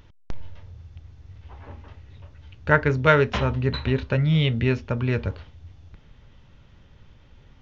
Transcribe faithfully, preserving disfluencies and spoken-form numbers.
как избавиться от гипертонии без таблеток